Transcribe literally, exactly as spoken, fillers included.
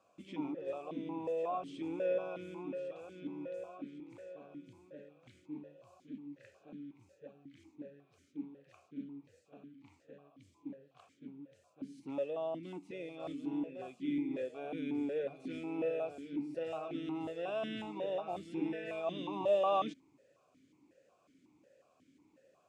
سلامتی زندگی بهتر سهم ماسیاش